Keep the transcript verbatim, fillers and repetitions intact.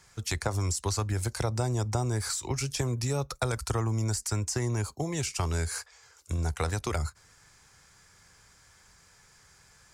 O ciekawym sposobie wykradania danych z użyciem diod elektroluminescencyjnych umieszczonych na klawiaturach.